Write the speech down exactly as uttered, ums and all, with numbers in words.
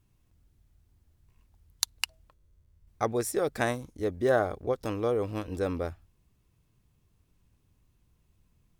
Abɔsiakan yɛ bea a wɔtɔn lɔre ho ndzɛmba.